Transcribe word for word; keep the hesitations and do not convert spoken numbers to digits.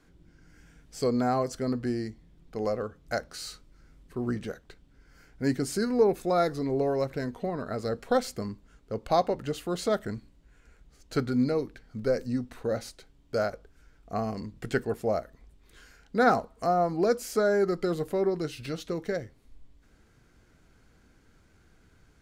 So now it's going to be the letter X for reject. And you can see the little flags in the lower left-hand corner. As I press them, they'll pop up just for a second to denote that you pressed that um, particular flag. Now, um, let's say that there's a photo that's just okay.